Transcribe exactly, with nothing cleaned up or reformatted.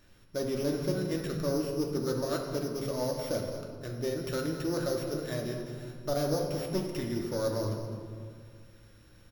Lady Linton interposed with the remark that it was all settled, and then, turning to her husband, added, "But I want to speak to you for a moment."